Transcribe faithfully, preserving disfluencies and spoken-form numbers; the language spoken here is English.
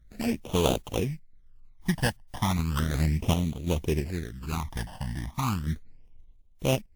quite correctly. He kept coming there any time to look at his ear jacket from behind, but